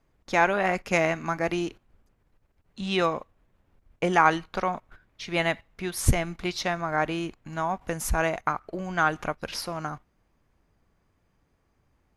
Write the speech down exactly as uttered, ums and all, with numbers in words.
Chiaro è che magari io e l'altro ci viene più semplice magari no, pensare a un'altra persona.